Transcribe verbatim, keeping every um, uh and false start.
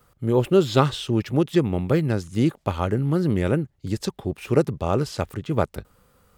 مےٚ اوس نہٕ زانٛہہ سوچمت ز ممبیی نزدیک پہاڑن منٛز میلن یژھٕ خوبصورت بالہ سفرٕچہ وتہٕ۔